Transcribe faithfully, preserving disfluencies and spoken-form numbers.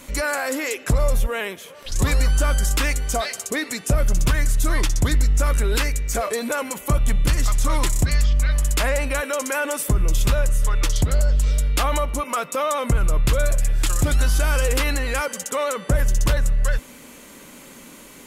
Got hit close range. We be talking stick talk. We be talking bricks too. We be talking lick talk. And I'm a fucking bitch too. I ain't got no manners for no sluts. I'ma put my thumb in her butt. Took a shot of Henny, I be going crazy, crazy, crazy.